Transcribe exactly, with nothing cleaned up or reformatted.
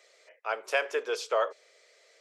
I'm tempted to start